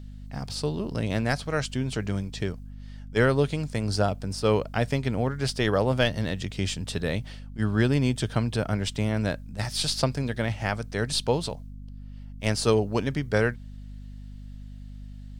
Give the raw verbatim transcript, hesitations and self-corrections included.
Absolutely. And that's what our students are doing too. They're looking things up. And so I think in order to stay relevant in education today, we really need to come to understand that that's just something they're going to have at their disposal. And so wouldn't it be better